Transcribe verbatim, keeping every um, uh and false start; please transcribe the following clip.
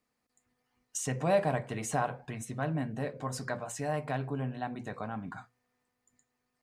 Se puede caracterizar, principalmente, por su capacidad de cálculo en el ámbito económico.